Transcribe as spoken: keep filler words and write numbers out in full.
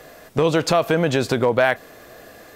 Those are tough images to go back.